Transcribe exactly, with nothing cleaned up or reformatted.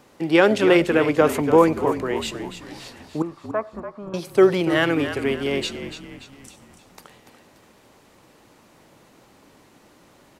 In the undulator that we got from Boeing Corporation, we expect to see thirty nanometer radiation.